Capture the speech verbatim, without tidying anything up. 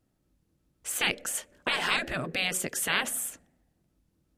Six. I hope it will be a success.